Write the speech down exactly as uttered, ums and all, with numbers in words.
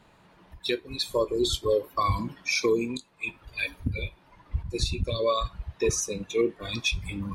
Japanese photos were found showing it at the Tachikawa Test Center branch in